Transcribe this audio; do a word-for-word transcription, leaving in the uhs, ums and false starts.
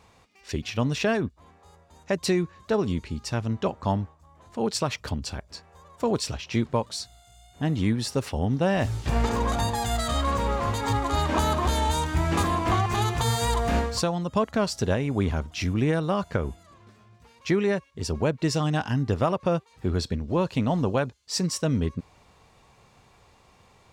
featured on the show. Head to wptavern.com forward slash contact forward slash jukebox and use the form there. So on the podcast today, we have Julia Larco. Julia is a web designer and developer who has been working on the web since the mid